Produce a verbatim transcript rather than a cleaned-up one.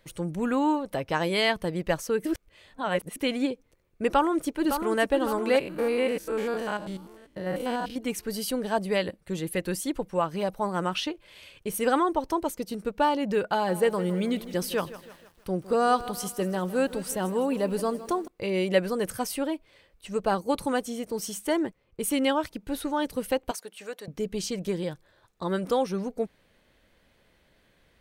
ton boulot, ta carrière, ta vie perso et tout. Arrête, c'est lié. Mais parlons un petit peu de parlons ce que l'on appelle en anglais la thérapie d'exposition graduelle, que j'ai faite aussi pour pouvoir réapprendre à marcher. Et c'est vraiment important parce que tu ne peux pas aller de A à Z en une minute, bien sûr. Ton corps, ton système nerveux, ton cerveau, il a besoin de temps et il a besoin d'être rassuré. Tu ne veux pas retraumatiser ton système et c'est une erreur qui peut souvent être faite parce que tu veux te dépêcher de guérir. En même temps, je vous comprends.